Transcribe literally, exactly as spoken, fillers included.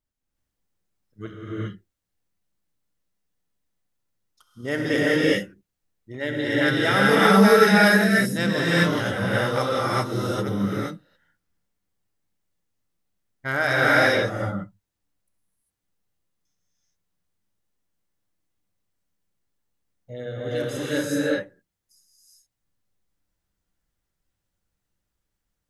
Nemli, nemli. Nemli, yani yağmur yağmur yani nem oluyor yani. Allah Allah. Ha, evet. Ha. Ee, hocam size, size